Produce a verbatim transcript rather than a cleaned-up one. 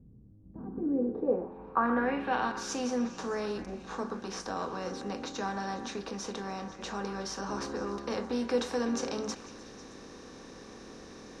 That'd be really cute. I know that season three will probably start with Nick's journal entry considering Charlie goes to the hospital. It'd be good for them to inter-